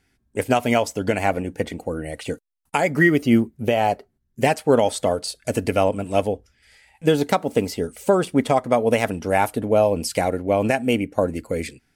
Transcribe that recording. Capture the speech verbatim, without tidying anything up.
if nothing else, they're going to have a new pitching coordinator next year. I agree with you that that's where it all starts, at the development level. There's a couple things here. First, we talked about, well, they haven't drafted well and scouted well, and that may be part of the equation.